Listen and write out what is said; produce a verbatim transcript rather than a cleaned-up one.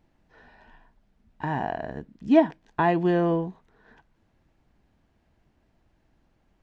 uh, yeah, I will